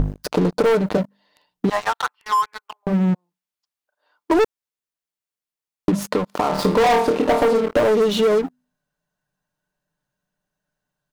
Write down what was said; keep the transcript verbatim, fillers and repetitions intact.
música eletrônica. E aí eu tô de olho num... Isso que eu faço, gosto, que tá fazendo pela região.